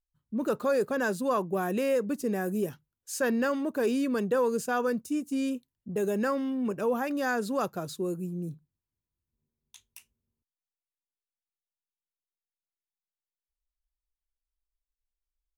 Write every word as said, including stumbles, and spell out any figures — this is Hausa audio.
muka kauye kana zuwa Gwale Bitinariya, sannan muka yi Mandawari sabon titi daga nan mu ɗau hanya zuwa kasuwar Rimi.